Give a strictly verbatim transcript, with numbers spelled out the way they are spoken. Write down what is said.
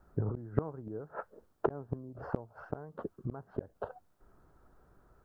Rue Jean Rieuf, quinze mille cent cinq Massiac